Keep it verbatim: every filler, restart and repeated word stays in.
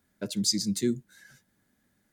That's from season two.